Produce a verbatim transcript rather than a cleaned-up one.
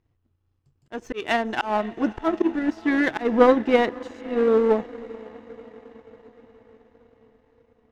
Let's see, and um, with Punky Brewster, I will get to